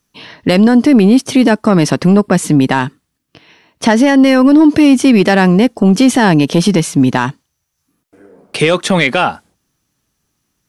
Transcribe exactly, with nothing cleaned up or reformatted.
렘넌트 미니스트리 닷컴에서 등록받습니다. 자세한 내용은 홈페이지 위다락넷 공지사항에 게시됐습니다. 개혁청회가